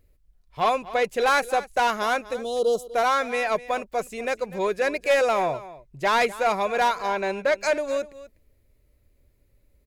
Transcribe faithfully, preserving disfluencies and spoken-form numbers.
हम पछिला सप्ताहान्तमे रेस्तराँमे अपन पसिन्नक भोजन कयलहुँ जाहिसँ हमरा आनन्दक अनुभूति भेल।